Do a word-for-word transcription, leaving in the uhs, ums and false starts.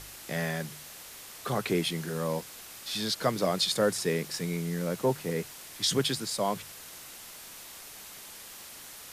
and Caucasian girl. She just comes on, she starts sing, singing, and you're like, okay. She switches the song.